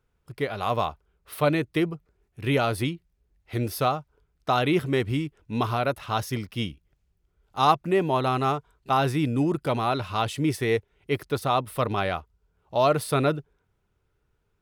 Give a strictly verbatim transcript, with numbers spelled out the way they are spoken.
کے علاوہ فن طب، ریاضی، ہندسہ، تاریخ میں بھی مہارت حاصل کی آپ نے مولانا قاضی نور کمال ہاشمی سے اکتساب فرمایا اور سند